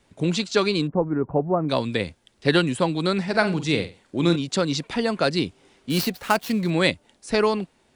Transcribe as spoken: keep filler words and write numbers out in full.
공식적인 인터뷰를 거부한 가운데 대전 유성구는 해당 부지에 오는 이천이십팔 년까지 이십사 층 규모의 새로운